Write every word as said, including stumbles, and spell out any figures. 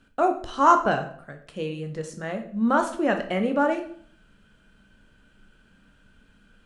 Oh, Papa, cried Katy in dismay. Must we have anybody?